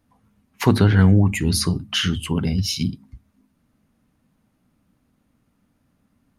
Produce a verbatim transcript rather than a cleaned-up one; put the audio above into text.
负责人物角色制作联系